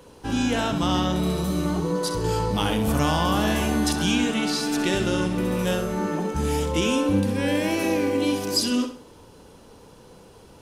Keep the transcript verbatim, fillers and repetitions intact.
Diamant, mein Freund, dir ist gelungen, den König zu